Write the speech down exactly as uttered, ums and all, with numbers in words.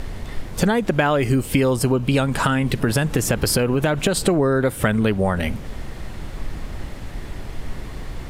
Tonight, the Ballyhoo feels it would be unkind to present this episode without just a word of friendly warning.